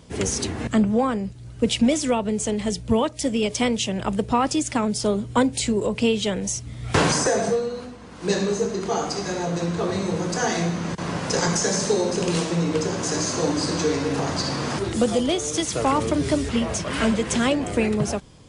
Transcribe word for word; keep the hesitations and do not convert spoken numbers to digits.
and one which Miz Robinson has brought to the attention of the party's council on two occasions. Several members of the party that have been coming over time to access forms and not been able to access forms to join the party. But the list is far from complete and the time frame was of